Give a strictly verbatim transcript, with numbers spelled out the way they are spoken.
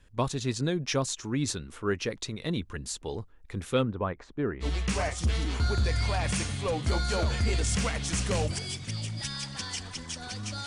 but it is no just reason for rejecting any principle confirmed by experience. We crashing you with that classic flow, yo yo, here the scratches go.